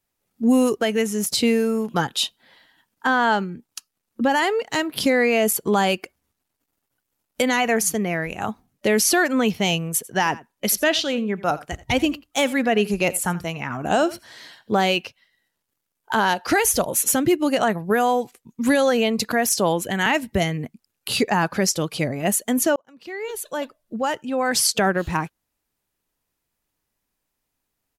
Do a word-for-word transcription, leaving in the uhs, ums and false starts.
woo, like this is too much. Um, but I'm I'm curious, like in either scenario, there's certainly things that, especially in your book, that I think everybody could get something out of, like uh, crystals. Some people get like real, really into crystals, and I've been cu- uh, crystal curious. And so I'm curious, like what your starter pack.